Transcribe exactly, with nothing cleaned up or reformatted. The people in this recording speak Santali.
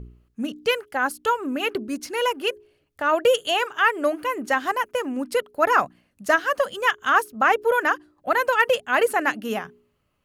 ᱢᱤᱫᱴᱟᱝ ᱠᱟᱥᱴᱚᱢ ᱢᱮᱰ ᱵᱤᱪᱷᱱᱟᱹ ᱞᱟᱹᱜᱤᱫ ᱠᱟᱹᱣᱰᱤ ᱮᱢ ᱟᱨ ᱱᱚᱝᱠᱟᱱ ᱡᱟᱦᱟᱱᱟᱜ ᱛᱮ ᱢᱩᱪᱟᱹᱫ ᱠᱚᱨᱟᱣ ᱡᱟᱦᱟᱸ ᱫᱚ ᱤᱧᱟᱹᱜ ᱟᱸᱥ ᱵᱟᱭ ᱯᱩᱨᱩᱱᱟ ᱚᱱᱟ ᱫᱚ ᱟᱹᱰᱤ ᱟᱹᱲᱤᱥ ᱟᱱᱟᱜ ᱜᱮᱭᱟ ᱾